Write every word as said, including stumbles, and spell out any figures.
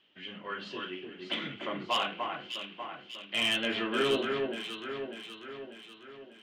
or acidity from the body. And there's a real, there's a real, there's a real, there's a real